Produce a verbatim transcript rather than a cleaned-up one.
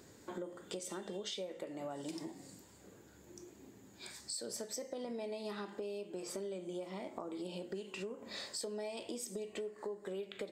आप लोग के साथ वो शेयर करने वाली हूँ। सो so, सबसे पहले मैंने यहाँ पे बेसन ले लिया है और ये है बीट रूट। सो so, मैं इस बीट रूट को ग्रेट कर